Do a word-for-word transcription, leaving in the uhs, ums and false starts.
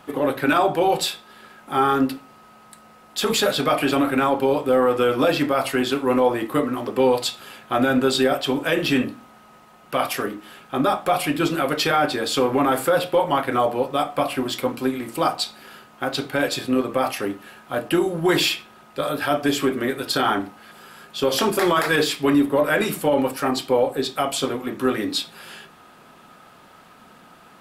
We've got a canal boat and two sets of batteries on a canal boat. There are the leisure batteries that run all the equipment on the boat, and then there's the actual engine battery, and that battery doesn't have a charger. So when I first bought my canal boat, that battery was completely flat. I had to purchase another battery. I do wish that I'd had this with me at the time. So something like this, when you've got any form of transport, is absolutely brilliant.